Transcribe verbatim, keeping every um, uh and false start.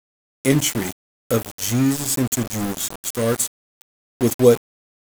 entry of Jesus into Jerusalem starts with what